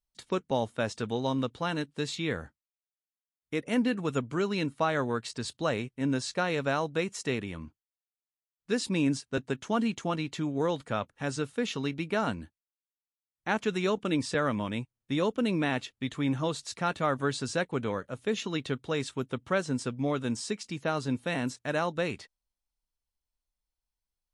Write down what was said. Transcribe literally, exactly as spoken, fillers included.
football festival on the planet this year. It ended with a brilliant fireworks display in the sky of Al Bayt Stadium. This means that the twenty twenty-two World Cup has officially begun. After the opening ceremony, the opening match between hosts Qatar versus Ecuador officially took place with the presence of more than sixty thousand fans at Al Bayt.